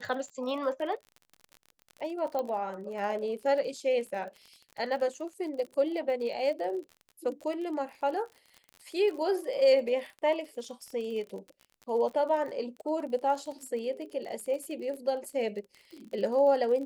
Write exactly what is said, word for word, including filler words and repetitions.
خمس سنين مثلًا؟ أيوه طبعًا، يعني فرق شاسع. أنا باشوف إن كل بني آدم في كل مرحلة في جزء بيختلف في شخصيته. هو طبعًا الcore بتاع شخصيتِك الأساسي بيفضل ثابت، اللي هو لو أنتِ